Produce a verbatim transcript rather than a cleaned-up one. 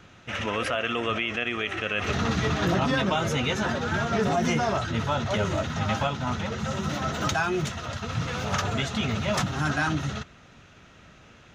बहुत सारे लोग अभी इधर ही वेट कर रहे थे। आप नेपाल से क्या सर? नेपाल, क्या बात है। नेपाल कहाँ पे? डांग डिस्ट्रिक्ट है क्या? हाँ डांग।